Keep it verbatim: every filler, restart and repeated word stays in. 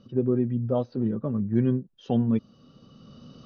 de böyle bir iddiası bile yok ama günün sonuna